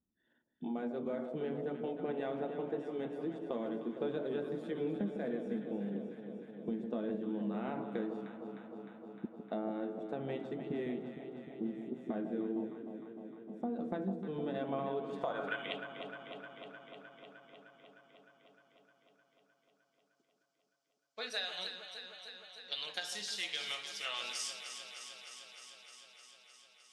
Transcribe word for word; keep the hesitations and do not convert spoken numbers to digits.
Mas eu gosto mesmo de acompanhar os acontecimentos históricos. Então, eu já, eu já assisti muitas séries assim com, com histórias de monarcas, ah, justamente que faz eu. Faz, faz isso, é uma outra história pra mim. Pois é, eu, não, eu nunca assisti Game of Thrones.